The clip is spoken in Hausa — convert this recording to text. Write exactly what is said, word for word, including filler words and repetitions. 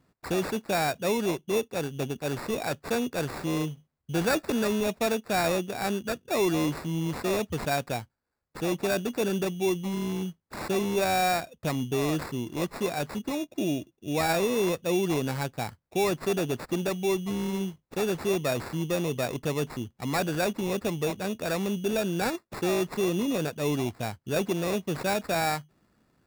sai suka ɗaure ɗekar. Daga ƙarshe a can ƙarshe da zakin nan ya farka ya ga an ɗaɗɗaure shi sai ya fusata, sai kira dukkanin dabbobi sai ya tambaye su ya ce, a cikinku waye ya ɗaure na haka? Kowace daga cikin dabbobi sai ta ce ba shi bane, ba ita bace. Amma da zakin ya tambayi ɗan ƙaramin dilan nan sai ya ce, ni ne na ɗaure ka. Zakin nan ya fusata